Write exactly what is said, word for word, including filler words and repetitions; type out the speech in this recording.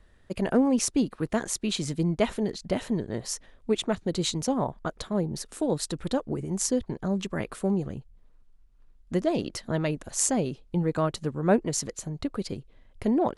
They can only speak with that species of indefinite definiteness which mathematicians are, at times, forced to put up with in certain algebraic formulae. The date, I may thus say, in regard to the remoteness of its antiquity, cannot